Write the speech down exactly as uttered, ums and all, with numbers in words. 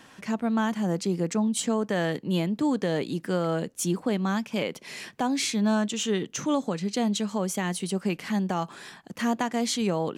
Cabramatta 的这个中秋的年度的一个集会 market， 当时呢就是出了火车站之后下去就可以看到它大概是有